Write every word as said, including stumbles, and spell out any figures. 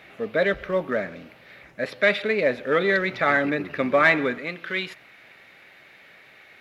for better programming, especially as earlier retirement combined with increased